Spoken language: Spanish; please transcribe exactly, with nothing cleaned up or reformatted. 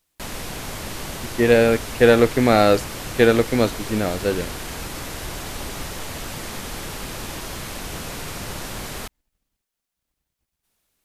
¿Qué era, qué era lo que más, qué era lo que más cocinabas allá?